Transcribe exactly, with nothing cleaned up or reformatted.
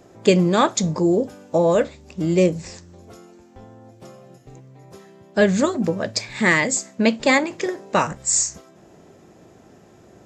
cannot go or live. A robot has mechanical parts.